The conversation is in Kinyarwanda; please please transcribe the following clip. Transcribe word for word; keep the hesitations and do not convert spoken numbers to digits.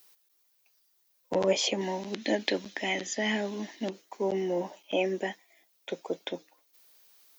uboshye mu budodo bwa zahabu n'ubw'umuhemba tukutuku